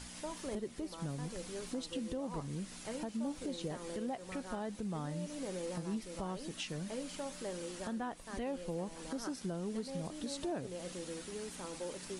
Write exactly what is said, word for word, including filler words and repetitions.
But at this moment, Mister Daubeny had not as yet electrified the minds of East Barsetshire, and that, therefore, Missus Lowe was not disturbed.